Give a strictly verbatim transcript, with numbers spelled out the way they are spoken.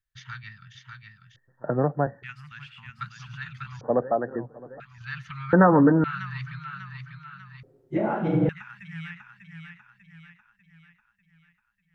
مش حاجة يا باشا، حاجة يا باشا. هنروح ماشي يا اسطى قشطة. بس زي الفل. خلاص على كده زي الفل. منها ومنها زي كده زي كده يعني